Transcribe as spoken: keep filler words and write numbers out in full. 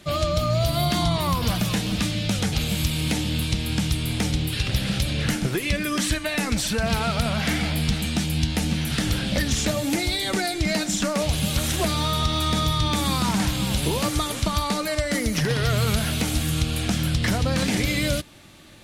The elusive answer is so near and yet so far. Oh, my fallen angel, come and heal.